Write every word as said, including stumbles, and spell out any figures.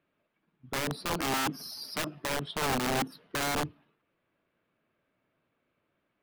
Dorsal wings, subdorsal wings pale.